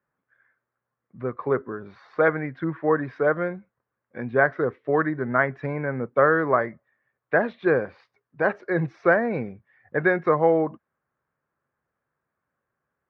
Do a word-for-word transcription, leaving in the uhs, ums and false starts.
the Clippers, seventy-two forty-seven, and Jack said forty to nineteen in the third. Like, that's just, that's insane. And then to hold